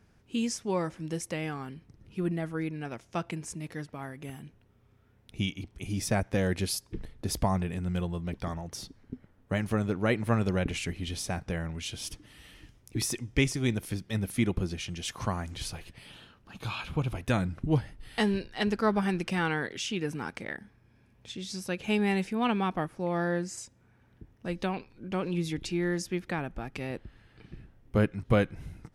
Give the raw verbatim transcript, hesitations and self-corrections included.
He swore from this day on he would never eat another fucking Snickers bar again. He he sat there just despondent in the middle of McDonald's, right in front of the right in front of the register. He just sat there and was just he was basically in the in the fetal position, just crying, just like, my God, what have I done? What? And and the girl behind the counter, she does not care. She's just like, hey man, if you want to mop our floors, like don't don't use your tears. We've got a bucket. But but